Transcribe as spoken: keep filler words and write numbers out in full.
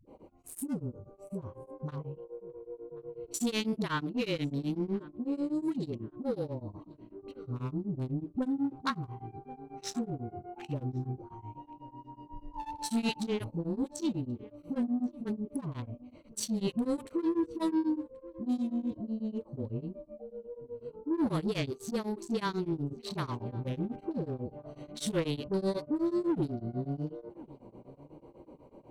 四散开，仙长月明屋影过，长门昏暗数声来。须知胡骑纷纷在，岂如春风一一回。莫厌潇湘少人处，水多乌米